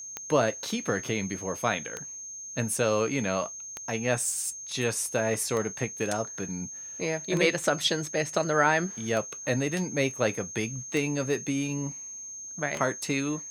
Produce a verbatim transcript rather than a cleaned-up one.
but Keeper came before Finder. And so, you know, I guess just I sort of picked it up and... Yeah, you and made they, assumptions based on the rhyme. Yep. And they didn't make like a big thing of it being right. part two.